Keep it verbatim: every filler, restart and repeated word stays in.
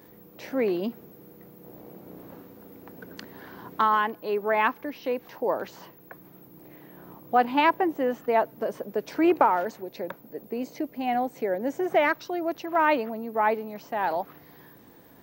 tree on a rafter-shaped horse, what happens is that the, the tree bars, which are th these two panels here, and this is actually what you're riding when you ride in your saddle,